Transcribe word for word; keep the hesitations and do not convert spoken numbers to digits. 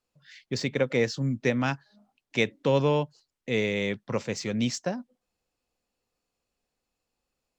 Yo sí creo que es un tema que todo eh, profesionista